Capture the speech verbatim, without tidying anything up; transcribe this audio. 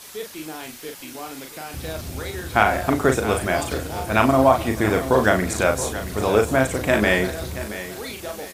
Hi, I'm Chris at LiftMaster, and I'm going to walk you through the programming steps for the LiftMaster Chem A